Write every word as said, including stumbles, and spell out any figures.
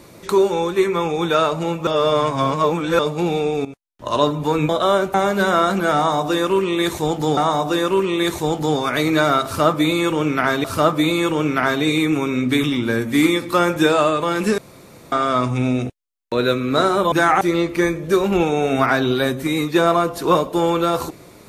لمولاه بوله رب آتانا ناظر لخضوع ناظر لخضوعنا خبير علي خبير عليم بالذي قد أردناه ولما ردعت تلك الدموع التي جرت وطول